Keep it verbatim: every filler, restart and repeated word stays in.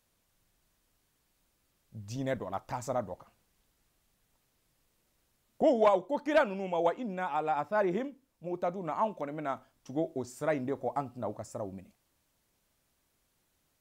diinɛ dɔ la taasara dɔ kan ko wa ko kira nunu ma wa inna ala atharihim mutaduna an kɔni mina tugo o sira inde ko an tɛna u ka siraw minɛ